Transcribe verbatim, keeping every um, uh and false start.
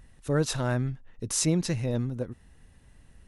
For a time, it seemed to him that